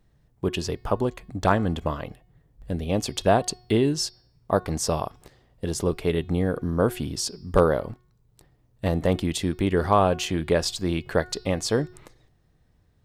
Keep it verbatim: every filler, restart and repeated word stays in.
which is a public diamond mine? And the answer to that is Arkansas. It is located near Murfreesboro. And thank you to Peter Hodge, who guessed the correct answer.